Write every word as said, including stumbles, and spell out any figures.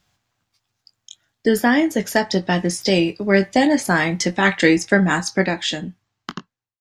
Designs accepted by the state were then assigned to factories for mass production.